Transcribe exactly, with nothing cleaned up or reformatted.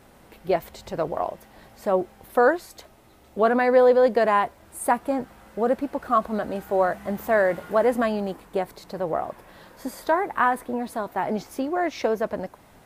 gift to the world. So first, what am I really, really good at? Second, what do people compliment me for? And third, what is my unique gift to the world? So start asking yourself that and see where it shows up in the